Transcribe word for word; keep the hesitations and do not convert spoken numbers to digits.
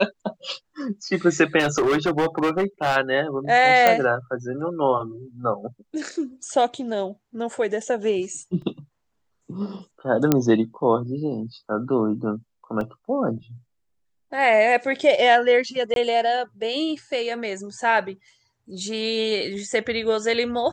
Tipo, você pensa, hoje eu vou aproveitar, né? Vou me é... consagrar, fazer meu nome. Não. Só que não, não foi dessa vez. Cara, misericórdia, gente, tá doido. Como é que pode? É, é porque a alergia dele era bem feia mesmo, sabe? De, de ser perigoso ele morrer.